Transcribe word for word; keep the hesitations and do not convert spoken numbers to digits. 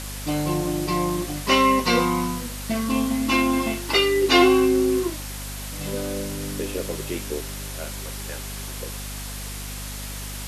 Finish up on the G chord, uh, once down.